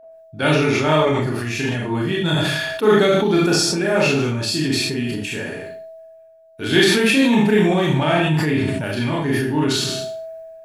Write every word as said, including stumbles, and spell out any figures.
Даже жаворонков еще не было видно, только откуда-то с пляжа доносились крики чаек. За исключением прямой, маленькой, одинокой фигуры